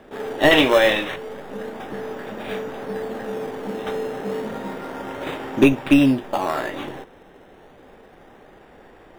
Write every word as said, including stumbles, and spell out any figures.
Anyways. Big Bean Fine.